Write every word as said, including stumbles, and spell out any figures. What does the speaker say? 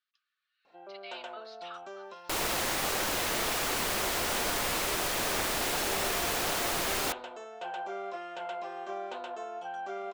Today, most top-level...